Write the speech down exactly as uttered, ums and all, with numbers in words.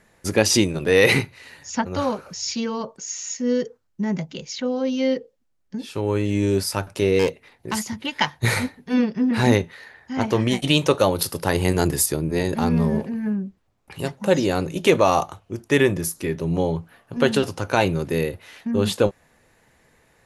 難しいので、あの、砂糖、塩、酢、なんだっけ、醤油、ん醤油、酒であ、すね。酒か。うん、うん、うん、うん。はい。あと、はいはいはい。みりんとかもちょっと大変なんですよね。うん、あの、うん。いや、やっぱり、あの、確かに。行けば売ってるんですけれども、やっぱりちょっうん、と高いので、うん。どうしても